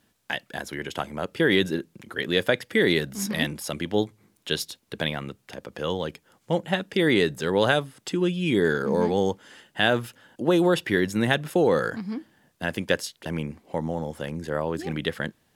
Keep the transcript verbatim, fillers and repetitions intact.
as we were just talking about periods, it greatly affects periods. Mm-hmm. And some people just, depending on the type of pill, like won't have periods or will have two a year mm-hmm. or will have way worse periods than they had before. Mm-hmm. And I think that's, I mean, hormonal things are always yeah. going to be different.